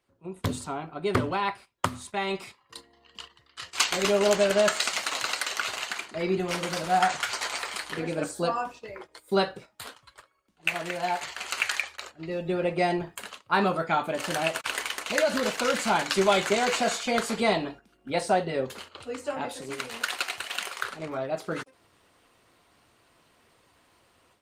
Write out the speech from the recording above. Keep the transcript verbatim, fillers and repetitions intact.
oomph this time. I'll give it a whack, spank. Maybe do a little bit of this. Maybe do a little bit of that. Maybe give it a flip. Flip. And I'll do that. And do, do it again. I'm overconfident tonight. Maybe I'll do it a third time. Do I dare chest chance again? Yes, I do. Please don't. Absolutely. Anyway, that's pretty